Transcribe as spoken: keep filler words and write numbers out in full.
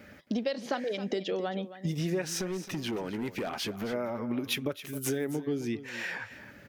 Diversamente giovani. I diversamente giovani, mi piace, ci battezzeremo così.